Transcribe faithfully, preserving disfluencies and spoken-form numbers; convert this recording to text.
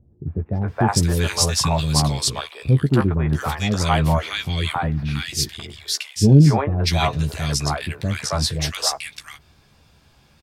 is the fastest and lowest cost market. Typically designed for high volume, high speed use cases. Join the Dazzle enterprise to trust Anthropic.